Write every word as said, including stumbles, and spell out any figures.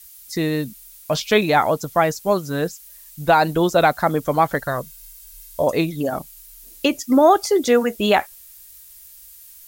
to Australia or to find sponsors than those that are coming from Africa or Asia? It's more to do with the